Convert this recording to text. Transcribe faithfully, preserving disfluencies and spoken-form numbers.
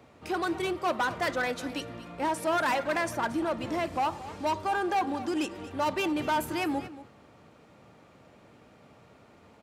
मुख्यमंत्री बार्ता जणाइछन्ति। यह सह रायगड़ा स्वाधीन विधायक मकरंद मुदुली नवीन निवास रे